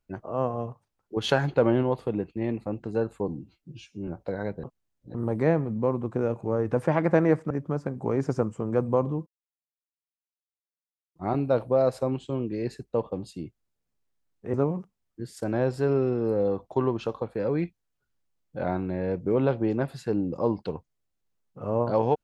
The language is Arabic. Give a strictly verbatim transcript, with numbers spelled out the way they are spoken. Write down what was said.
اه اه. والشاحن ثمانين واط في الاثنين، فانت زي الفل، مش محتاج حاجه تاني. اما جامد برضو كده كويس. طب في حاجة تانية في ناحية مثلا كويسة سامسونجات برضو؟ عندك بقى سامسونج اي ستة وخمسين، ايه ده برضو؟ لسه نازل، آه، كله بيشكر فيه قوي، يعني بيقول لك بينافس الالترا، او اه. هو